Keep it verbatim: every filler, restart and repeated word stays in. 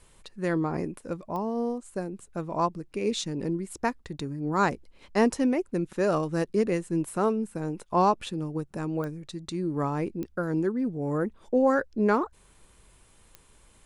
their minds of all sense of obligation and respect to doing right, and to make them feel that it is in some sense optional with them whether to do right and earn the reward or not.